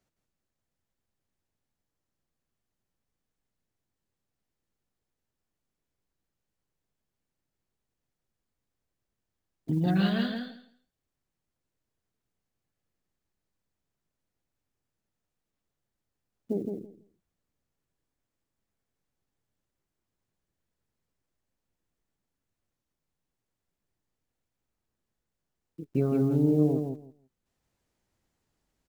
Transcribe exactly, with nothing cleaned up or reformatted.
Ya. Dios mío.